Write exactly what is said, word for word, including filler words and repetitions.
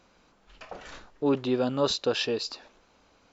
у девяносто шесть